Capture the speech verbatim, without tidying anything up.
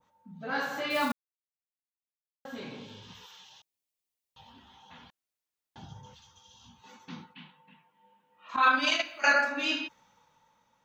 दृश्य या हमें पृथ्वी